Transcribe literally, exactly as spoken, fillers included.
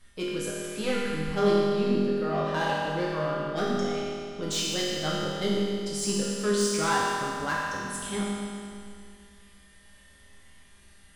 It was a fear-compelling view the girl had of the river on one day when she went with Uncle Henry to see the first drive from Blackton's camp.